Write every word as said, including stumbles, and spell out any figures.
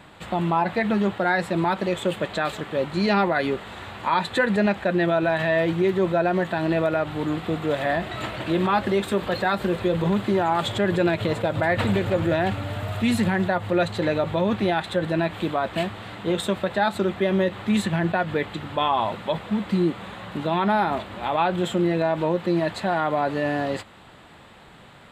इसका मार्केट में जो प्राइस है मात्र एक सौ पचास रुपये। जी हाँ भाइयों, आश्चर्यजनक करने वाला है ये जो गला में टांगने वाला ब्लूटूथ जो है ये मात्र एक सौ पचास रुपये। बहुत ही आश्चर्यजनक है। इसका बैटरी बैकअप जो है तीस घंटा प्लस चलेगा। बहुत ही आश्चर्यजनक की बात है, एक सौ पचास रुपये में तीस घंटा बैटरी। वाह, बहुत ही गाना आवाज़ जो सुनिएगा बहुत ही अच्छा आवाज़ है।